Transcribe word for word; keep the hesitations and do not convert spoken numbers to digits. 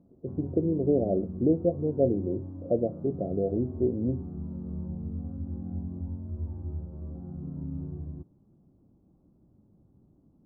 C'est une commune rurale légèrement vallonnée, traversée par le ruisseau Ny.